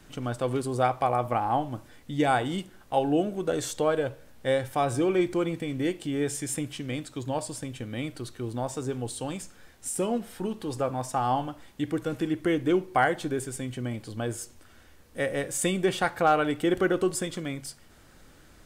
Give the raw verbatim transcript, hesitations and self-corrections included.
mas talvez usar a palavra alma, e aí, ao longo da história, é, fazer o leitor entender que esses sentimentos, que os nossos sentimentos, que as nossas emoções são frutos da nossa alma e, portanto, ele perdeu parte desses sentimentos, mas é, é, sem deixar claro ali que ele perdeu todos os sentimentos.